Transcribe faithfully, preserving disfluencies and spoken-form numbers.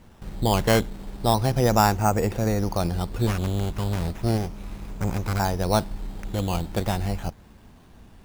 หมอจะลองให้พยาบาลพาไปเอ็กซเรย์ดูก่อนนะครับเพื่อมีตรงไหนที่มันอันตรายแต่ว่าเดี๋ยวหมอจัดการให้ครับ